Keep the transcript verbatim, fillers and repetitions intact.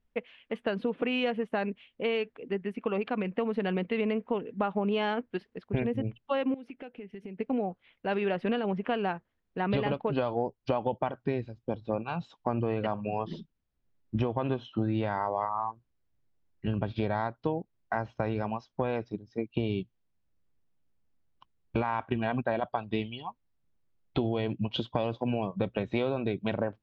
que están sufridas, están eh, desde psicológicamente, emocionalmente vienen co- bajoneadas, pues escuchen ese Ujú. tipo de música que se siente como la vibración de la música, la, la Yo creo que melancolía. yo hago, yo hago parte de esas personas cuando, digamos, yo cuando estudiaba en el bachillerato, hasta, digamos, puede decirse que la primera mitad de la pandemia tuve muchos cuadros como depresivos donde me